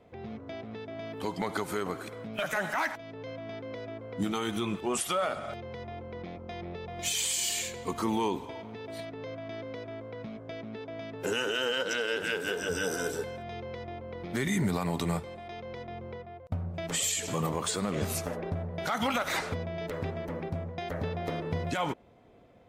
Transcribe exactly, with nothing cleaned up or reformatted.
Tokmak kafaya bakın. Erkan kalk! Günaydın. Usta! Şşş, akıllı ol. Vereyim mi lan oduna? Şşş, bana baksana bir. Kalk buradan! Ya